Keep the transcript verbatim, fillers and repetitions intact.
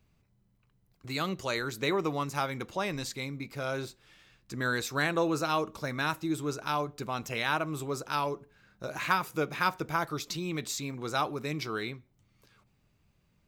the young players, they were the ones having to play in this game because Demarius Randall was out, Clay Matthews was out, Devontae Adams was out. Uh, half the half the Packers team, it seemed, was out with injury.